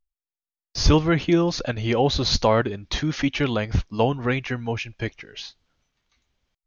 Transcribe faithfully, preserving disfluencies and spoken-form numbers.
Silverheels and he also starred in two feature-length Lone Ranger motion pictures.